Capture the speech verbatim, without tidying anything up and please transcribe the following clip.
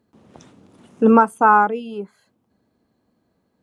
المصاريف